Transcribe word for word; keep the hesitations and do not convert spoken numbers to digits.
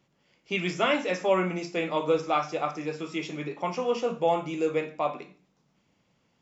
He resigned as foreign minister in August last year after his association with the controversial bond dealer went public.